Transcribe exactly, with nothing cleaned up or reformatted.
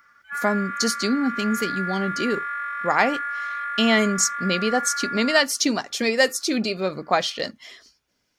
from just doing the things that you want to do, right? And maybe that's too, maybe that's too much. Maybe that's too deep of a question.